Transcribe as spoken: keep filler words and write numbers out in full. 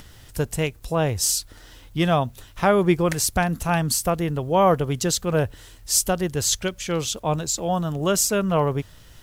to take place. You know, how are we going to spend time studying the Word? Are we just going to study the Scriptures on its own and listen, or are we